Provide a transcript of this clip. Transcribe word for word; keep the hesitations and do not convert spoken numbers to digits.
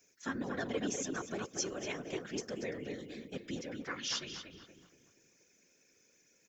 Fanno una brevissima apparizione anche Christopher Lee e Peter Cushing.